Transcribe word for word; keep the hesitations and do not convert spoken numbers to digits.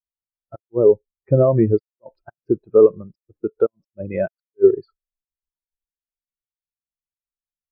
As well, Konami has stopped active development of the Dance Maniacs series.